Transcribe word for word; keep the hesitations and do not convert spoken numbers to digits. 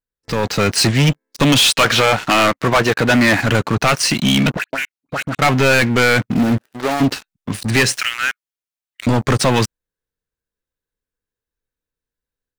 to C V. Tomasz także prowadzi Akademię Rekrutacji i my tak naprawdę jakby wgląd w dwie strony, bo pracował